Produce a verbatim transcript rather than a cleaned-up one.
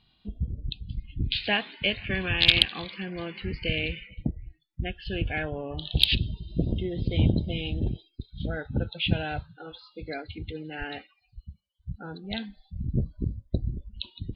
that's it for my all-time low Tuesday. Next week I will do the same thing, or put up or shut up. I'll just figure out, keep doing that. Um, yeah.